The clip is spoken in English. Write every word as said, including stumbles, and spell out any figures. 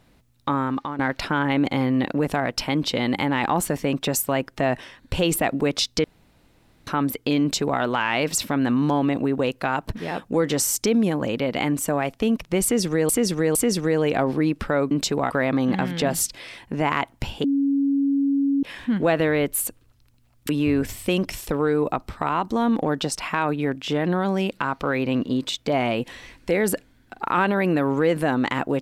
um, on our time and with our attention. And I also think just like the pace at which digital comes into our lives from the moment we wake up, yep. we're just stimulated. And so I think this is real. This is real. This is really a reprogram to our programming mm. of just that pace. Hmm. Whether it's you think through a problem or just how you're generally operating each day, there's honoring the rhythm at which